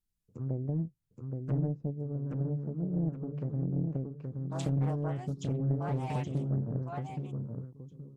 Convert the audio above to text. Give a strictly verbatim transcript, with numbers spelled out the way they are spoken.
¿verdad? No sé qué van a ver esa manera porque realmente son las cosas que van a hacer.